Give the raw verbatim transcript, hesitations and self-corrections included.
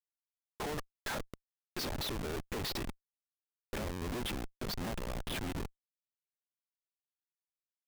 Corn is also very tasty, but our religion does not allow to eat it.